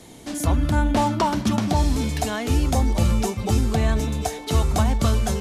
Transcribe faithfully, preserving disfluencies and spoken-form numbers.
สมนางมองบอลจุกมุมไก่บน